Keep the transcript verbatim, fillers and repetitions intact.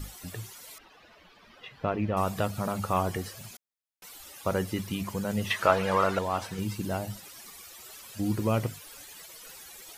शिकारी रात का खाना खा हटे सन, पर अजे तक उन्होंने शिकारियां वाला लिबास नहीं सी लाया। बूट बाट